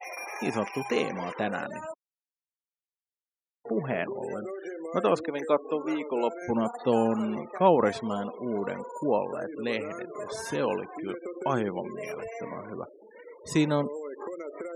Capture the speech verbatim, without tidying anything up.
niin sanottua teemaa tänään. Niin puheen ollen. Mä taas kävin katsomaan viikonloppuna tuon Kaurismäen uuden Kuolleet-lehden, ja se oli kyllä aivan mielettömän hyvä. Siinä on